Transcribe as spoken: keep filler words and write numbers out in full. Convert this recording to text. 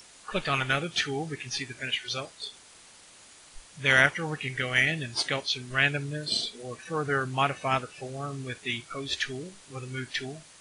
Click on another tool, we can see the finished results. Thereafter, we can go in and sculpt some randomness or further modify the form with the pose tool or the move tool.